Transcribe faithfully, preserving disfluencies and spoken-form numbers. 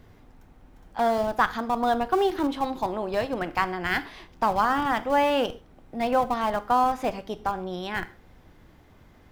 เออจากคำประเมินมันก็มีคำชมของหนูเยอะอยู่เหมือนกันนะนะแต่ว่าด้วยนโยบายแล้วก็เศรษฐกิจตอนนี้อ่ะ